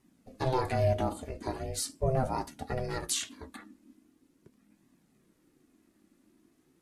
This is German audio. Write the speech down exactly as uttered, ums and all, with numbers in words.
Er lag jedoch in Paris unerwartet einem Herzschlag.